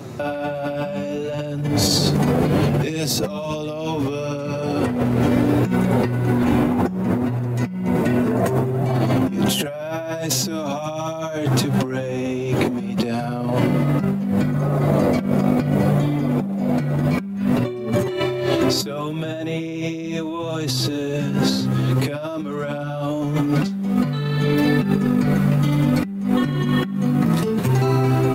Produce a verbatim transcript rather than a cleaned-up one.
Silence is all over. You try so hard to break me down. So many voices come around.